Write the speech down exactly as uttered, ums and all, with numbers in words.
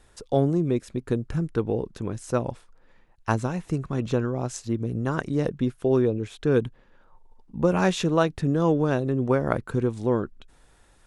This only makes me contemptible to myself, as I think my generosity may not yet be fully understood, but I should like to know when and where I could have learnt.